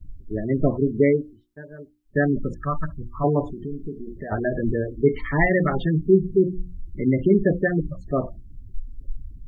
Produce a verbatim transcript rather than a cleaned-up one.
يعني انت المفروض جاي تشتغل تعمل تاسكاتك وتخلص وتنتج وبتاع، لا ده انت بتحارب عشان تثبت انك انت بتعمل تاسكات.